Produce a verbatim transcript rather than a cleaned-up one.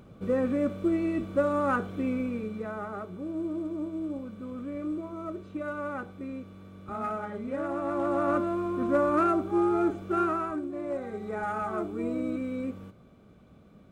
Де же питати я буду же мовчати, а як жалко стане я ви.